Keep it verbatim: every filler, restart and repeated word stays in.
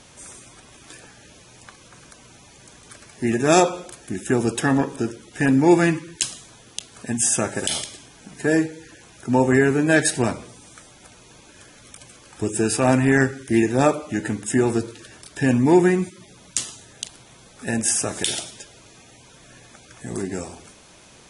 Heat it up. You feel the, term the pin moving, and suck it out. Okay? Come over here to the next one. Put this on here, heat it up. You can feel the pin moving, and suck it out. Here we go.